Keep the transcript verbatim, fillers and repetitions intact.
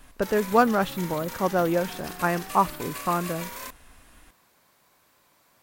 But there's one Russian boy called Alyosha I am awfully fond of.